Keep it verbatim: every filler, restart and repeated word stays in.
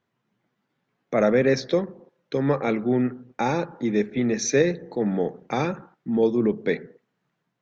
Para ver esto, toma algún "A" y define "C" como "A" módulo "P".